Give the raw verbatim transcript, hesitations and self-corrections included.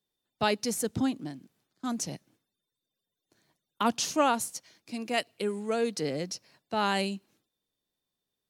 by disappointment, can't it? Our trust can get eroded by